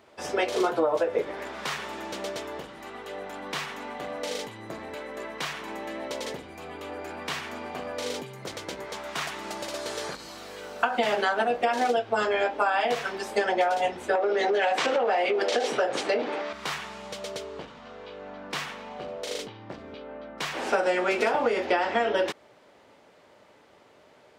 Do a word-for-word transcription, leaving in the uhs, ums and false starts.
Just make them look a little bit bigger. Okay, now that I've got her lip liner applied, I'm just going to go ahead and fill them in the rest of the way with this lipstick. So there we go, we've got her lip